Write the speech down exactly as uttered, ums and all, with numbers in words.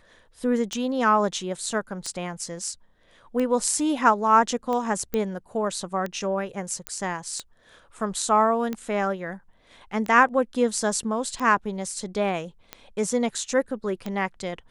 through the genealogy of circumstances, we will see how logical has been the course of our joy and success, from sorrow and failure, and that what gives us most happiness today is inextricably connected